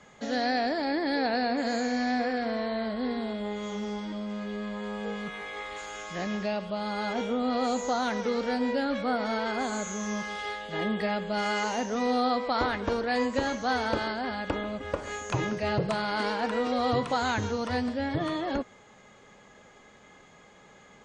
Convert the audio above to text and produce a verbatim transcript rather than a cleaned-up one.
ರಂಗಬಾರೋ ಪಾಂಡುರಂಗಬಾರೋ ರಂಗಬಾರೋ ಪಾಂಡುರಂಗಬಾರೋ ರಂಗಬಾರೋ Panduranga